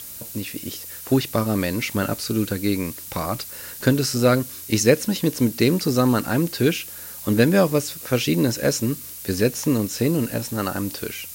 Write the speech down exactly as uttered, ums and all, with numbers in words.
nicht wie ich. Furchtbarer Mensch, mein absoluter Gegenpart. Könntest du sagen, ich setze mich jetzt mit dem zusammen an einem Tisch und wenn wir auch was Verschiedenes essen, wir setzen uns hin und essen an einem Tisch.